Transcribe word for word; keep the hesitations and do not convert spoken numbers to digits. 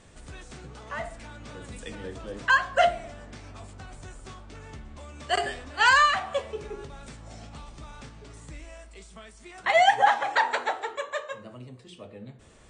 Was? Das ist Englisch. Das ist... Nein! Darf man nicht am Tisch wackeln, ne?